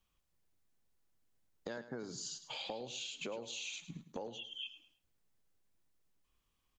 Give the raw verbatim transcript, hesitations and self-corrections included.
Yeah, because Hulsh, Jolsh, Bolsh.